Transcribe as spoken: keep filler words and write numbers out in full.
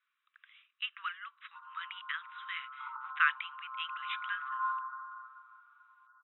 It will look for money elsewhere, starting with English classes.